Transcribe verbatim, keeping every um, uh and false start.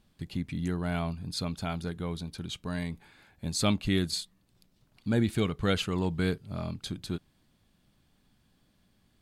to keep you year-round, and sometimes that goes into the spring. And some kids maybe feel the pressure a little bit um, to, to